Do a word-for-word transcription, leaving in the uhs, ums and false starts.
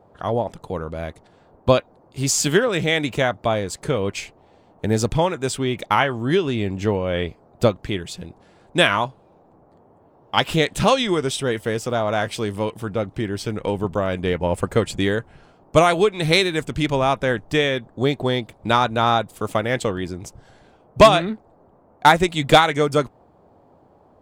I want the quarterback. But he's severely handicapped by his coach. And his opponent this week, I really enjoy Doug Peterson. Now, I can't tell you with a straight face that I would actually vote for Doug Peterson over Brian Daboll for Coach of the Year. But I wouldn't hate it if the people out there did. Wink, wink, nod, nod for financial reasons. But mm-hmm. I think you got to go Doug